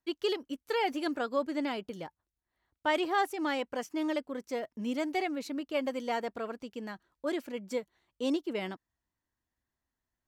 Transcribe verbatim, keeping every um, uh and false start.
ഒരിക്കലും ഇത്രയധികം പ്രകോപിതനായിട്ടില്ല. പരിഹാസ്യമായ പ്രശ്നങ്ങളെക്കുറിച്ച് നിരന്തരം വിഷമിക്കേണ്ടതില്ലാതെ പ്രവർത്തിക്കുന്ന ഒരു ഫ്രിഡ്ജ് എനിക്ക് വേണം.